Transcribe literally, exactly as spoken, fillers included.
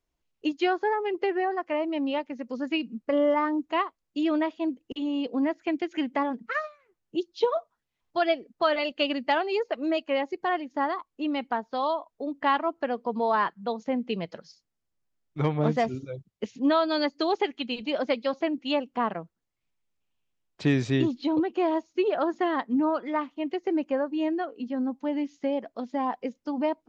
Y yo solamente veo la cara de mi amiga que se puso así blanca y una gente, y unas gentes gritaron, ¡ah! Y yo, por el, por el que gritaron ellos, me quedé así paralizada y me pasó un carro, pero como a dos centímetros. No O sea, manches. es- es- no, no, no estuvo cerquitito, o sea, yo sentí el carro. Sí, sí. Y yo me quedé así, o sea, no, la gente se me quedó viendo y yo no puede ser, o sea, estuve a